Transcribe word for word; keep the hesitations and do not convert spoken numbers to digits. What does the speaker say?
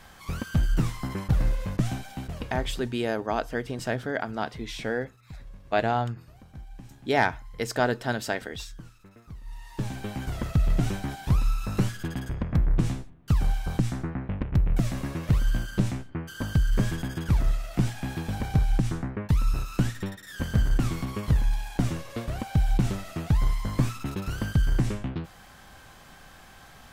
actually be a Rot thirteen cipher, I'm not too sure, but um yeah, it's got a ton of ciphers.